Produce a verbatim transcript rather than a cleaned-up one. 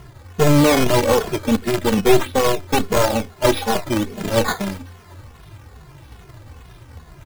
Young men may also compete in baseball, football, ice hockey, and wrestling.